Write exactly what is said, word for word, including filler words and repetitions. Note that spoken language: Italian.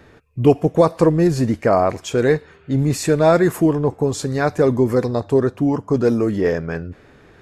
Dopo quattro mesi di carcere, i missionari furono consegnati al governatore turco dello Yemen.